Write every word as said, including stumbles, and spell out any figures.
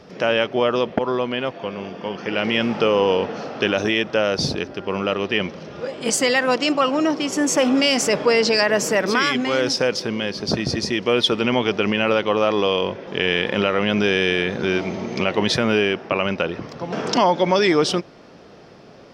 está de acuerdo por lo menos con un congelamiento de las dietas este, por un largo tiempo. Ese largo tiempo, algunos dicen seis meses, puede llegar a ser más. Sí, puede menos. ser seis meses, sí, sí, sí. Por eso tenemos que terminar de acordarlo eh, en la reunión de, de en la comisión de parlamentaria. ¿Cómo? No, como digo, es un